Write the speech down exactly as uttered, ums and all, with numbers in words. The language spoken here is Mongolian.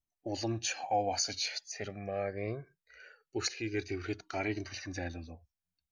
Уламж хов асаж Цэрмаагийн бүрслэхийгээр тэврэхэд гарыг нь түлхэн зайлуулав.